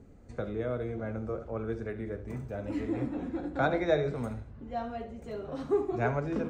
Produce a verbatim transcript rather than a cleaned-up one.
कर लिया और ये मैडम तो ऑलवेज रेडी रहती है जाने के लिए। कहाँ लेके जा रही है सुमन? जहाँ मर्जी चलो। जहाँ मर्जी चलो।